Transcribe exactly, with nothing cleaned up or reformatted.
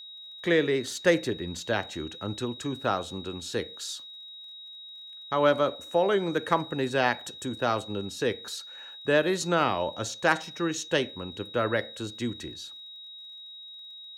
clearly stated in statute until two thousand six. However, following the Companies Act two thousand six, there is now a statutory statement of directors' duties.